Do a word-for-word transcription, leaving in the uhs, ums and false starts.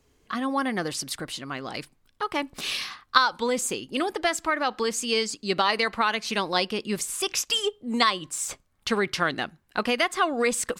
I don't want another subscription in my life. Okay. Uh, Blissy. You know what the best part about Blissy is? You buy their products, you don't like it, you have sixty nights to return them. Okay, that's how risk